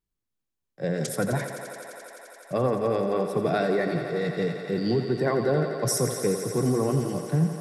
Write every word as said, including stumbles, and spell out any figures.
آه، فده اه اه اه فبقى يعني آه، آه، الموت بتاعه ده أثر في في فورمولا واحد من وقتها.